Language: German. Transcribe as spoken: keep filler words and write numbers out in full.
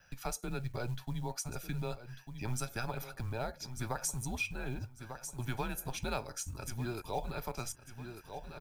Fassbender, die beiden Tonyboxen-Erfinder, die haben gesagt, wir haben einfach gemerkt, wir wachsen so schnell und wir wollen jetzt noch schneller wachsen. Also wir brauchen einfach das, wir brauchen